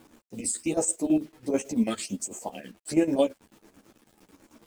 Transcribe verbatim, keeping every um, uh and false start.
riskierst du, durch die Maschen zu fallen. Vielen Leuten